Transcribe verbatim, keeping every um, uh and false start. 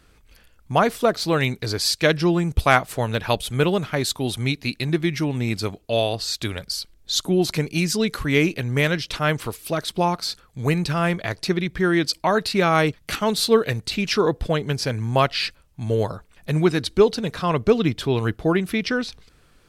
MyFlexLearning is a scheduling platform that helps middle and high schools meet the individual needs of all students. Schools can easily create and manage time for flex blocks, win time, activity periods, R T I, counselor and teacher appointments, and much more. And with its built-in accountability tool and reporting features,